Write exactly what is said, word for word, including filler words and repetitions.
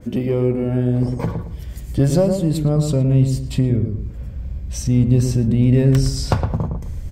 deodorant. This actually smells so nice too. See this Adidas